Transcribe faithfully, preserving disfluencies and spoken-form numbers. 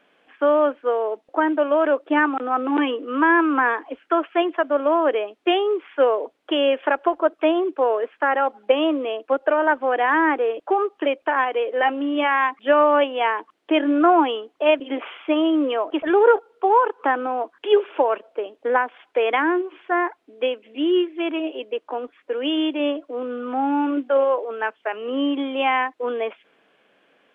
Quando loro chiamano a noi, mamma, sto senza dolore, penso che fra poco tempo starò bene, potrò lavorare, completare la mia gioia. Per noi è il segno che loro portano più forte la speranza di vivere e di costruire un mondo, una famiglia, un